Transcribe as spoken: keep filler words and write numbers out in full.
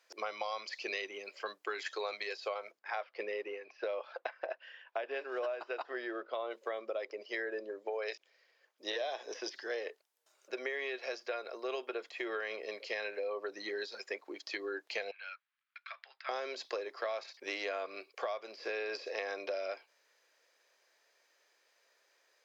My mom's Canadian from British Columbia, so I'm half Canadian. So I didn't realize that's where you were calling from, but I can hear it in your voice. Yeah, this is great. The Myriad has done a little bit of touring in Canada over the years. I think we've toured Canada a couple times, played across the um, provinces, and uh,